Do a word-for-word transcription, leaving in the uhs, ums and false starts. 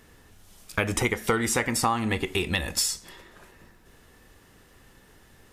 I had to take a thirty second song and make it eight minutes.